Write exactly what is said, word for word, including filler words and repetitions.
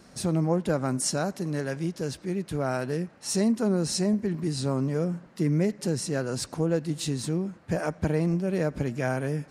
sono molto avanzate nella vita spirituale, sentono sempre il bisogno di mettersi alla scuola di Gesù per apprendere a pregare